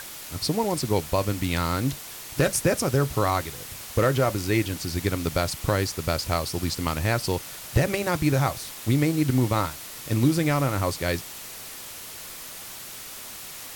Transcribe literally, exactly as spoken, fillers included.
Now, if someone wants to go above and beyond, that's that's their prerogative. But our job as agents is to get them the best price, the best house, the least amount of hassle. That may not be the house. We may need to move on. And losing out on a house, guys,